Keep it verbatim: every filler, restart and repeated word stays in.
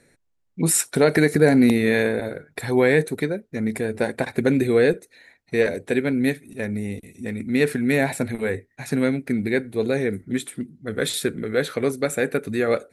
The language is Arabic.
بص، القراءة كده كده يعني آه، كهوايات وكده، يعني كت- تحت بند هوايات. هي تقريبا مية في- يعني يعني مية في المية أحسن هواية، أحسن هواية ممكن بجد والله. هي مش ما بيبقاش ما بيبقاش خلاص بقى ساعتها تضييع وقت.